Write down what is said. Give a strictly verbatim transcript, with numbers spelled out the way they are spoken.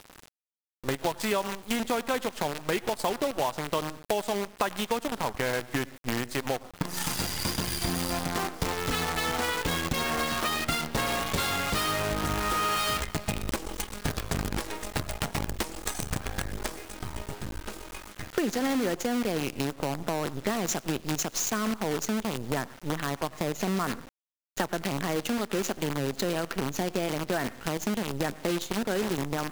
美國之音現在繼續從美國首都華盛頓播送第二個鐘頭嘅粵語節目。歡迎收聽呢個將嘅粵語廣播，而家係十月二十三號星期日，以下國際新聞。習近平係中國幾十年嚟最有權勢嘅領導人，喺星期日被選舉連任